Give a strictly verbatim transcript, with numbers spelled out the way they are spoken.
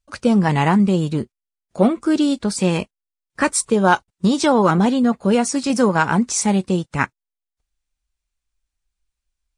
店が並んでいる。コンクリート製。かつてはにじょう余りの小安地蔵が安置されていた。